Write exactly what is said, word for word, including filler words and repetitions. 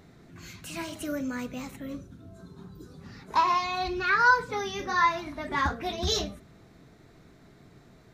Did I do in my bathroom? And now I'll show you guys the balcony.